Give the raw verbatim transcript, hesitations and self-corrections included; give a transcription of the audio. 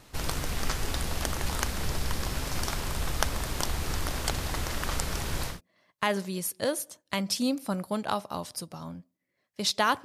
Also wie es ist, ein Team von Grund auf aufzubauen. Wir starten